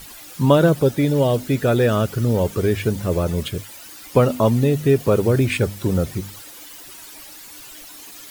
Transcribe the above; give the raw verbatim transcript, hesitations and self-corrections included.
મારા પતિનું આવતીકાલે આંખનું ઓપરેશન થવાનું છે, પણ અમને તે પરવડી શકતું નથી.